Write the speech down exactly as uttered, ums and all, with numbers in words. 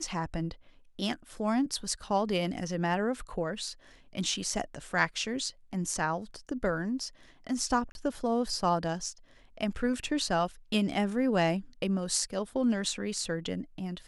happened, Aunt Florence was called in as a matter of course, and she set the fractures and salved the burns and stopped the flow of sawdust and proved herself in every way a most skillful nursery surgeon and